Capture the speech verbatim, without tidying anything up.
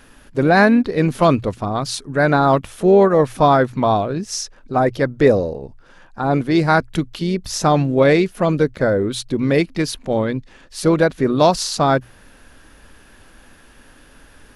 The land in front of us ran out four or five miles like a bill, and we had to keep some way from the coast to make this point so that we lost sight